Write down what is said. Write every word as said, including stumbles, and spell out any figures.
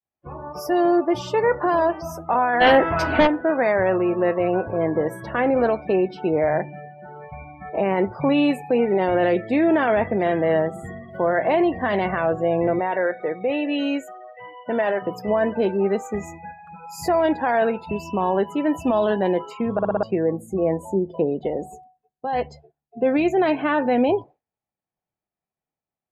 So the sugar puffs are temporarily living in this tiny little cage here. And please, please know that I do not recommend this for any kind of housing, no matter if they're babies, no matter if it's one piggy. This is so entirely too small. It's even smaller than a two by two in C N C cages. But the reason I have them in